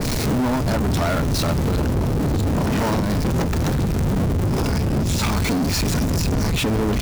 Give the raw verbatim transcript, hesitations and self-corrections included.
We won't have a tire on the side of the building. Talking, you see things actually